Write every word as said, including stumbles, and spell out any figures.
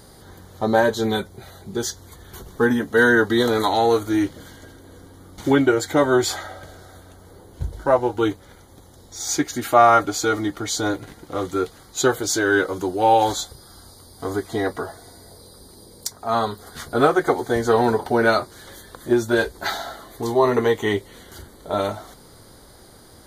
imagine that this radiant barrier being in all of the windows covers probably sixty-five to seventy percent of the surface area of the walls of the camper. Um, another couple things I want to point out is that we wanted to make a uh,